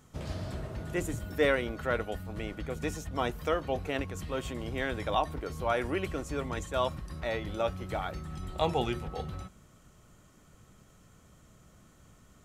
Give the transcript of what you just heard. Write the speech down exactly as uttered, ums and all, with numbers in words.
This is very incredible for me because this is my third volcanic explosion here in the Galapagos, so I really consider myself a lucky guy. Unbelievable.